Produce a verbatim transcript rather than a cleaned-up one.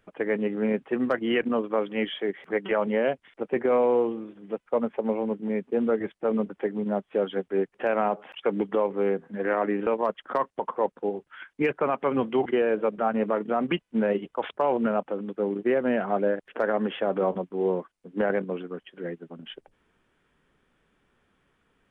Dlatego nie gminy Tymbak i jedno z ważniejszych w regionie. Dlatego ze strony samorządu gminy Tymbak jest pełna determinacja, żeby temat przebudowy realizować krok po kroku. Jest to na pewno długie zadanie, bardzo ambitne i kosztowne, na pewno to już wiemy, ale staramy się, aby ono było w miarę możliwości zrealizowane szybko.